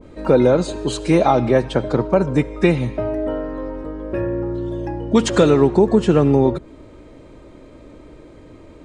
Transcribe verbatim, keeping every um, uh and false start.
Colours उसके आज्ञा चक्र पर दिखते हैं। कुछ कलरों को कुछ रंगों